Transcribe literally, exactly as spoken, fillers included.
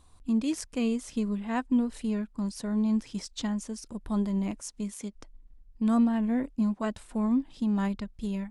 In this case, he will have no fear concerning his chances upon the next visit, no matter in what form he might appear.